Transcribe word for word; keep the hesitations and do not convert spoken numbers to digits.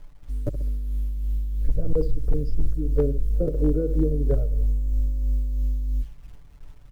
Chama-se o princípio da favorabilidade.